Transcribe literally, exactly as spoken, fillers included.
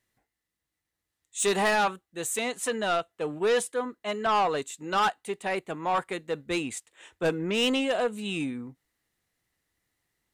should have the sense enough, the wisdom and knowledge not to take the mark of the beast. But many of you